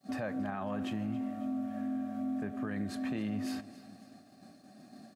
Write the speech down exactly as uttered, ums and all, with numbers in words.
technology that brings peace,